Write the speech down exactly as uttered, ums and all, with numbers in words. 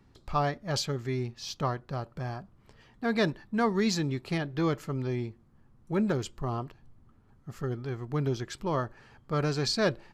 pysov start.bat. Now again, no reason you can't do it from the Windows prompt or for the Windows Explorer, but as I said,